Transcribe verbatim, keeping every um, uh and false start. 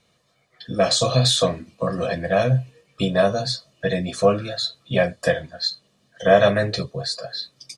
Las hojas son, por lo general, pinnadas, perennifolias y alternas, raramente opuestas.